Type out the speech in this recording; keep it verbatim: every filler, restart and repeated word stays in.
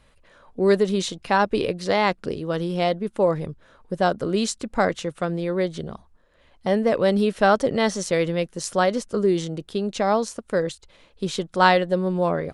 were that he should copy exactly what he had before him without the least departure from the original, and that when he felt it necessary to make the slightest allusion to King Charles the First, he should fly to the memorial.